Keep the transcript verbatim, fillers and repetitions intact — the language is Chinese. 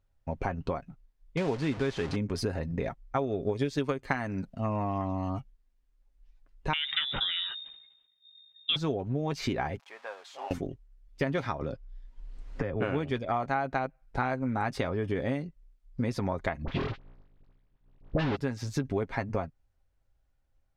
么判断？因为我自己对水晶不是很了啊，我我就是会看，呃，它就是我摸起来觉得舒服，这样就好了。对，我不会觉得啊、嗯哦，他他他拿起来我就觉得哎、欸、没什么感觉，但我真的是不会判断。